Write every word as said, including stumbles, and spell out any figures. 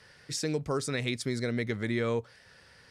Every single person that hates me is going to make a video